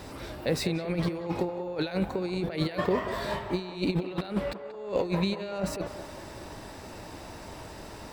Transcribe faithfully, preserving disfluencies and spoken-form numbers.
eh, si no me equivoco, Lanco y Payaco, y, y por lo tanto hoy día se